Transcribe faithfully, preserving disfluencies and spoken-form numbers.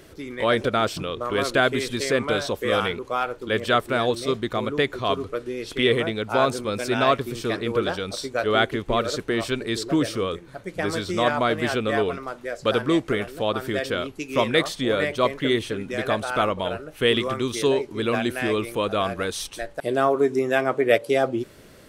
or international to establish these centers of learning. Let Jaffna also become a tech hub, spearheading advancements in artificial intelligence. Your active participation is crucial. This is not my vision alone, but a blueprint for the future. From next year, job creation becomes paramount. Failing to do so will only fuel further unrest.